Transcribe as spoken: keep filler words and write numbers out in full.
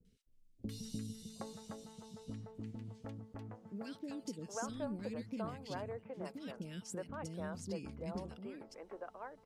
Welcome to the Welcome Songwriter, to the Songwriter Connection, Connection, the podcast that delves deep into the art